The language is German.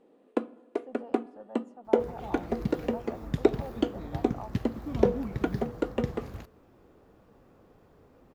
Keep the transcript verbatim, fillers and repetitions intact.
Der Insolvenzverwalter auf, was eine Rückkehr des Länders aufruft.